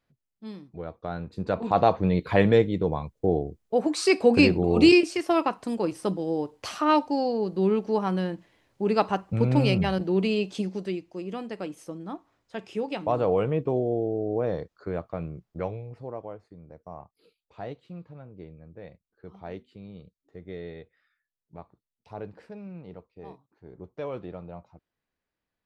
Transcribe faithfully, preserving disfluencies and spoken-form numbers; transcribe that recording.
음. 뭐 약간 진짜 어, 바다 분위기, 갈매기도 많고, 어, 혹시 거기 그리고, 놀이시설 같은 거 있어? 뭐 타고 놀고 하는 우리가 바- 보통 음, 얘기하는 놀이기구도 있고 이런 데가 있었나? 잘 기억이 안 맞아. 나네. 월미도에 그 약간 명소라고 할 수 있는 데가 바이킹 타는 게 있는데, 그 아, 바이킹이 되게 막 다른 큰 이렇게 어. 그 롯데월드 이런 데랑